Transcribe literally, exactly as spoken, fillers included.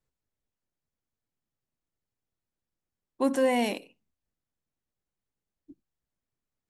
不对，